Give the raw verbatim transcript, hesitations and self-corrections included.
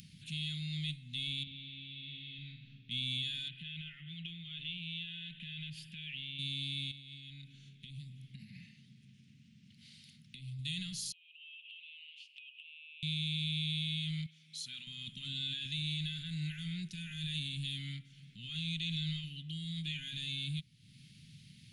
يوم الدين إياك نعبد وإياك نستعين اهدنا الصراط المستقيم صراط الذين أنعمت عليهم غير المغضوب عليهم